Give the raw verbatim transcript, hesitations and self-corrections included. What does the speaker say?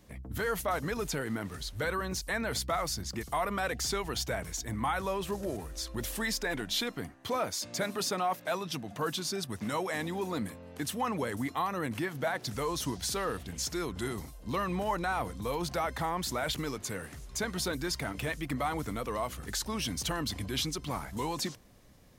Verified military members, veterans, and their spouses get automatic silver status in MyLowe's Rewards with free standard shipping, plus ten percent off eligible purchases with no annual limit. It's one way we honor and give back to those who have served and still do. Learn more now at Lowe's.com slash military. ten percent discount can't be combined with another offer. Exclusions, terms, and conditions apply. Loyalty